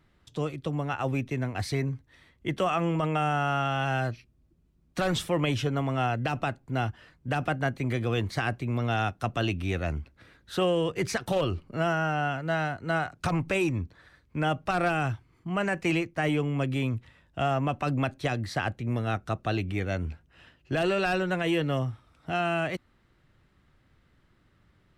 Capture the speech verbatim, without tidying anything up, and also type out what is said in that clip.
Ito, itong mga awitin ng asin, ito ang mga transformation ng mga dapat na dapat nating gagawin sa ating mga kapaligiran. So it's a call na na, na campaign na para manatili tayong maging uh, mapagmatyag sa ating mga kapaligiran. Lalo-lalo na ngayon, no. Uh,